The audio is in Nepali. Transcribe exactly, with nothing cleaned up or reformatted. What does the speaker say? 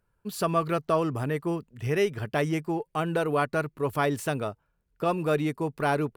समग्र तौल भनेको धेरै घटाइएको अन्डरवाटर प्रोफाइलसँग कम गरिएको प्रारूप